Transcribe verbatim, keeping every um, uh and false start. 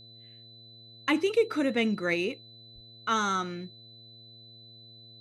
I think it could have been great. Um